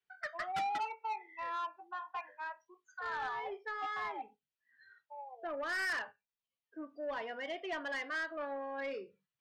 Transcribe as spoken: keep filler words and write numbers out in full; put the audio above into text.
เอ๊ะแต่งงานกำลังแต่งงานชุดขาวใช่แต่ว่าคือกลัวยังไม่ได้เตรียมอะไรมากเลย